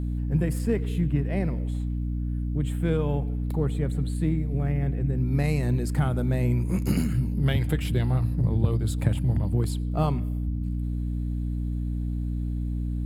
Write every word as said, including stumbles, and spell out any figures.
And day six, you get animals, which fill, of course, you have some sea, land, and then man is kind of the main main fixture there. I'm going to lower this, catch more of my voice. Um,